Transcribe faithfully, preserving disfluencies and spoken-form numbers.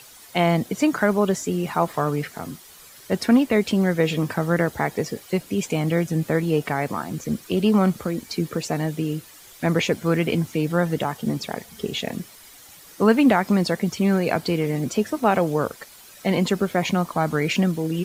And it's incredible to see how far we've come. The twenty thirteen revision covered our practice with fifty standards and thirty-eight guidelines, and eighty-one point two percent of the membership voted in favor of the document's ratification. The living documents are continually updated, and it takes a lot of work and interprofessional collaboration and belief